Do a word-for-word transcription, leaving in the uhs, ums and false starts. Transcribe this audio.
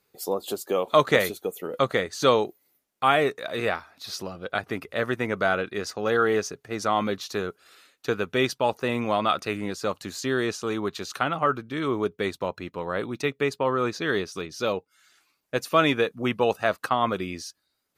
So let's just go. Okay. Let's just go through it. Okay. So I, yeah, just love it. I think everything about it is hilarious. It pays homage to, to the baseball thing while not taking itself too seriously, which is kind of hard to do with baseball people, right? We take baseball really seriously. So it's funny that we both have comedies